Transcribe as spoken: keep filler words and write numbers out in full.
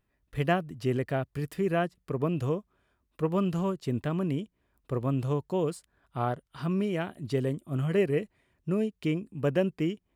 ᱯᱷᱮᱰᱟᱛ ᱡᱮᱞᱮᱠᱟ ᱯᱨᱤᱛᱷᱤᱨᱟᱡᱽ ᱯᱨᱚᱵᱚᱱᱫᱷᱚ, ᱯᱨᱚᱵᱚᱱᱫᱷᱚ ᱪᱤᱱᱛᱟᱢᱚᱱᱤ, ᱯᱨᱚᱵᱚᱱᱫᱷᱚ ᱠᱳᱥ ᱟᱨ ᱦᱟᱢᱢᱤ ᱟᱜ ᱡᱮᱞᱮᱧ ᱚᱱᱚᱬᱦᱮ ᱨᱮ ᱱᱩᱭ ᱠᱤᱝᱵᱚᱫᱚᱱᱛᱤ